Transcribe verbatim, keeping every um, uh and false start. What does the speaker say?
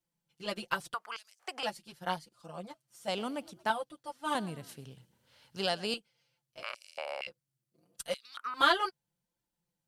Δηλαδή αυτό που λέμε, την κλασική φράση χρόνια, θέλω να κοιτάω το ταβάνι ρε φίλε. Δηλαδή, ε, ε, ε, μάλλον